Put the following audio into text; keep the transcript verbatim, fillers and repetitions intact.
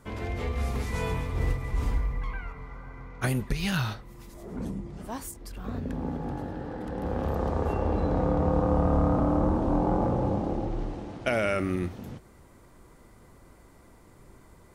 Ein Bär. Was dran? Ähm.